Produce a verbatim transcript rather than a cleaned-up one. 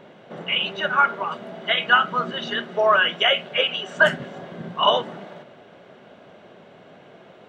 Agent Hartcroft, take up position for a Yank eighty-six. Over.